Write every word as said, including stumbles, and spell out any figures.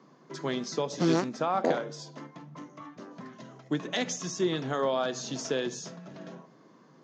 between sausages and tacos. With ecstasy in her eyes, she says,